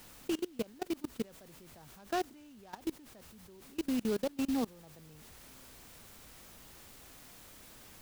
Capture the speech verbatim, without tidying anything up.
ಎಲ್ಲರಿಗೂ ಚಿರಪರಿಚಿತ. ಹಾಗಾದ್ರೆ ಯಾರಿದು ಸತ್ತಿದ್ದು ಈ ವಿಡಿಯೋದಲ್ಲಿ ನೋಡೋಣ ಬನ್ನಿ.